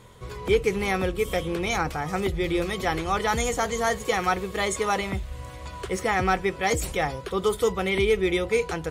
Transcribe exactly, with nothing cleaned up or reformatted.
ये कितने M L की पैकिंग में आता है हम इस वीडियो में जानेंगे और जानेंगे साथ ही साथ इसके एम आर पी प्राइस के बारे में। इसका एम आर पी प्राइस क्या है, तो दोस्तों बने रहिए वीडियो के अंत।